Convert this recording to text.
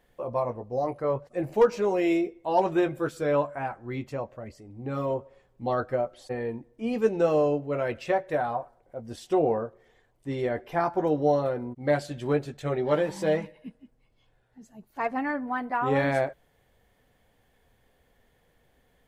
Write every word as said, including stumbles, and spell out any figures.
a bottle of a Blanco. Unfortunately, all of them for sale at retail pricing, no markups. And even though when I checked out of the store, the uh, Capital One message went to Tony, what did it say? It was like five hundred one dollars. Yeah.